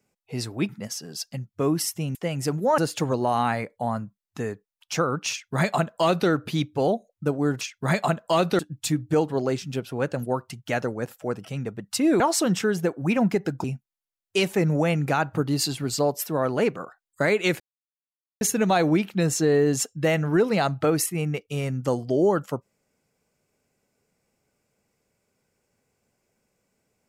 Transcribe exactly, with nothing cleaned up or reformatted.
his weaknesses and boasting things, and wants us to rely on the church, right? On other people that we're, right? On other to build relationships with and work together with for the kingdom. But two, it also ensures that we don't get the glory if and when God produces results through our labor, right? If I listen to my weaknesses, then really I'm boasting in the Lord for